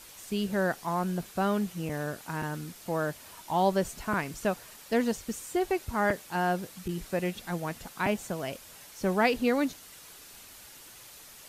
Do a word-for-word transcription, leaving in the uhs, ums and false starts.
see her on the phone here um, for all this time. So there's a specific part of the footage I want to isolate. So right here, when